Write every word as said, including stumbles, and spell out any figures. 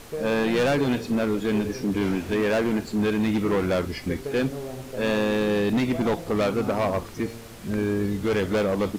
E, yerel yönetimler üzerine düşündüğümüzde yerel yönetimleri ne gibi roller düşmekte, e, ne gibi noktalarda daha aktif e, görevler alabilir?